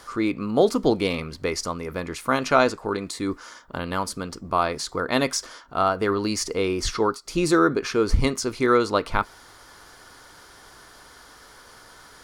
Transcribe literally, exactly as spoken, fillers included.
create multiple games based on the Avengers franchise, according to an announcement by Square Enix. Uh, they released a short teaser, but shows hints of heroes like Captain